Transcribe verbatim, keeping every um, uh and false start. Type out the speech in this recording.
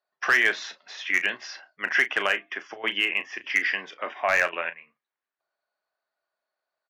Prius students matriculate to four-year institutions of higher learning.